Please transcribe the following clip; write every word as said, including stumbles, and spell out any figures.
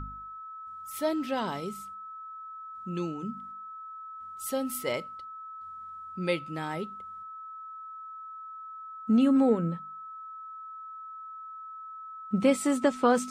sunrise, noon, sunset, midnight, new moon. This is the first